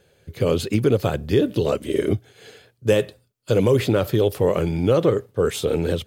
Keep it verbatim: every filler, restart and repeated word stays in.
Because even if I did love you, that an emotion I feel for another person has